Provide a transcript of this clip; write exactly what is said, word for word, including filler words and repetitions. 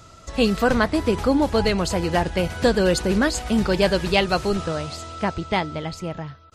E infórmate de cómo podemos ayudarte. Todo esto y más en collado villalba punto es, capital de la Sierra.